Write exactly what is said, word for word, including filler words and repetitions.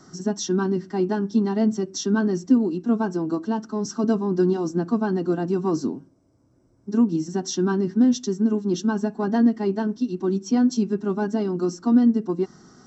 Z zatrzymanych kajdanki na ręce trzymane z tyłu i prowadzą go klatką schodową do nieoznakowanego radiowozu. Drugi z zatrzymanych mężczyzn również ma zakładane kajdanki i policjanci wyprowadzają go z komendy powiatu.